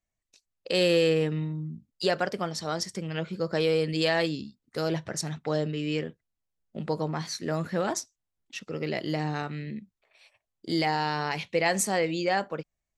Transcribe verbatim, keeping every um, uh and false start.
Eh, y aparte con los avances tecnológicos que hay hoy en día y todas las personas pueden vivir un poco más longevas, yo creo que la, la, mm, la esperanza de vida, por ejemplo,